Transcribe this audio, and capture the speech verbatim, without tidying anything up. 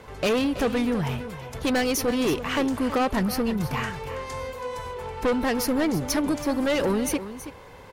에이더블유알 희망의 소리 한국어 방송입니다. 본 방송은 천국복음을 온 세